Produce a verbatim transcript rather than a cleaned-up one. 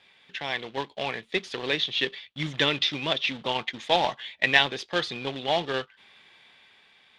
trying to work on and fix the relationship, you've done too much, you've gone too far, and now this person no longer